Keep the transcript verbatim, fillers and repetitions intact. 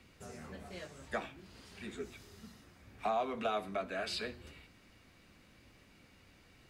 Ja, is goed. Ja, we blijven bij de S, hè.